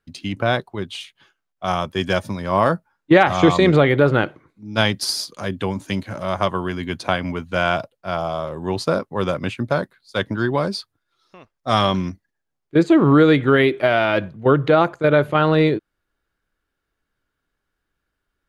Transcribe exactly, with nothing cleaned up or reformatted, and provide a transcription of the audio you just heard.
T pack, which uh, they definitely are. Yeah, sure um, seems like it, doesn't it? Knights, I don't think uh, have a really good time with that uh, rule set or that mission pack, secondary wise. Hmm. Um, There's a really great uh, Word doc that I finally